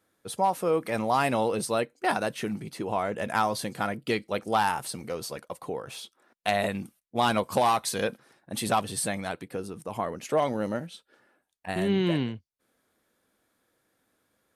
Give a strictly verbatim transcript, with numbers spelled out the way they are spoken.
the small folk, and Lionel is like, yeah, that shouldn't be too hard. And Allison kind of gig like laughs and goes like, of course. And Lionel clocks it, and she's obviously saying that because of the Harwin Strong rumors. And mm. then,